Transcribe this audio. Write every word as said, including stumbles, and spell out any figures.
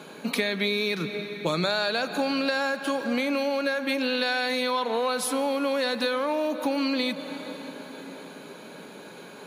كبير وما لكم لا تؤمنون بالله والرسول يدعوكم للتقوى